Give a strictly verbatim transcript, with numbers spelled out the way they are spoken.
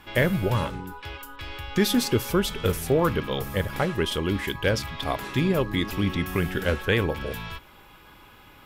M one. This is the first affordable and high-resolution desktop D L P three D printer available.